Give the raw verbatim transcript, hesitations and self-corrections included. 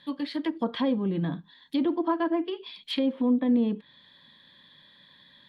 লোকের সাথে কথাই বলি না, যেটুকু ফাঁকা থাকি সেই ফোনটা নিয়ে